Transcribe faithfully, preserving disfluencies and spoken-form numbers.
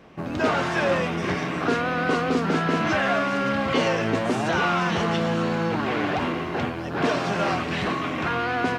Nothing left inside. I built it up.